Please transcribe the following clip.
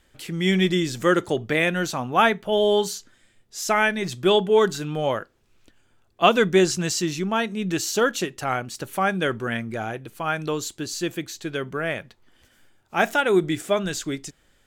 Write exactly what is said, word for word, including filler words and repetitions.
communities' vertical banners on light poles, signage, billboards, and more. Other businesses, you might need to search at times to find their brand guide, to find those specifics to their brand. I thought it would be fun this week to